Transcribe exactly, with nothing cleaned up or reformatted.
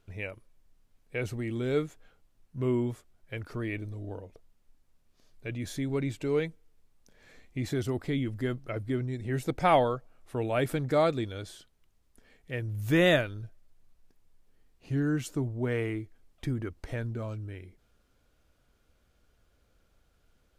Him as we live, move, and create in the world. Now, do you see what he's doing? He says, okay, you've give, I've given you, here's the power for life and godliness, and then here's the way to depend on me.